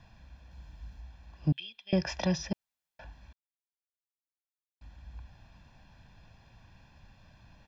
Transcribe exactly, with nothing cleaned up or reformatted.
Битва экстрасенсов.